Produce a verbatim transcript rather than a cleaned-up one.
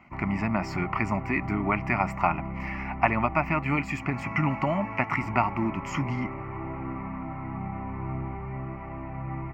comme ils aiment à se présenter, de Walter Astral. Allez, on va pas faire durer le suspense plus longtemps. Patrice Bardot de Tsugi